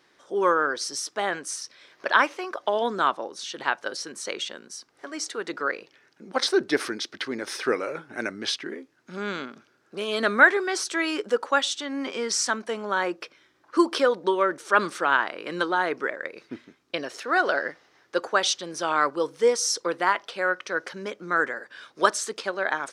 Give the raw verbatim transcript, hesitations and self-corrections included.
horror, suspense. But I think all novels should have those sensations, at least to a degree. What's the difference between a thriller and a mystery? Hmm. In a murder mystery, the question is something like, who killed Lord Frumfry in the library? In a thriller, the questions are, will this or that character commit murder? What's the killer after?